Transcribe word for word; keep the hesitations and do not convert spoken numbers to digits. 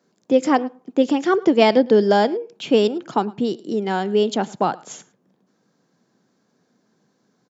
They can they can come together to learn, train, compete in a range of sports